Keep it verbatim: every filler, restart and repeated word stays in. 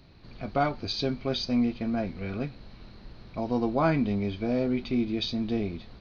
about the simplest thing you can make really, although the winding is very tedious indeed.